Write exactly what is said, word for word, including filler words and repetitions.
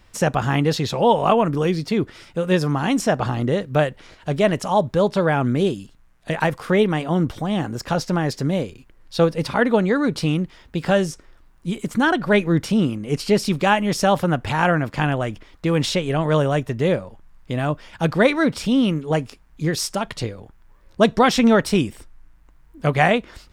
set behind us. You say, oh, I want to be lazy too. There's a mindset behind it. But again, it's all built around me. I've created my own plan that's customized to me. So it's hard to go in your routine because it's not a great routine. It's just you've gotten yourself in the pattern of kind of like doing shit you don't really like to do. You know, a great routine, like you're stuck to, like brushing your teeth. Okay.